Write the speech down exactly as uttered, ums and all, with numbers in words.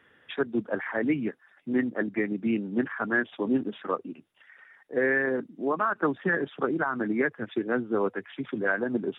التشدد الحالية من الجانبين من حماس ومن إسرائيل. أه ومع توسيع إسرائيل عملياتها في غزة وتكثيف الإعلام الإسرائيلي